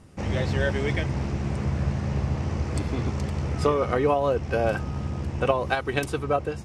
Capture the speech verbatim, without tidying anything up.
You guys here every weekend? So are you all at, uh, at all apprehensive about this?